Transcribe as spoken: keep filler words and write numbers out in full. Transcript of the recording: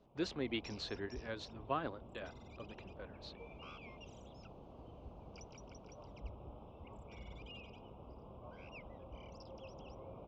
This may be considered as the violent death of the Confederacy.